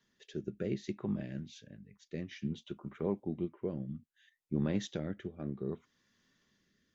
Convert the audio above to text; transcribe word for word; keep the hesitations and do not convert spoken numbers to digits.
to the basic commands and extensions to control Google Chrome, you may start to hunger